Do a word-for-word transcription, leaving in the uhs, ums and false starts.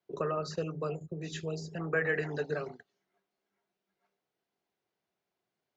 colossal bulk which was embedded in the ground.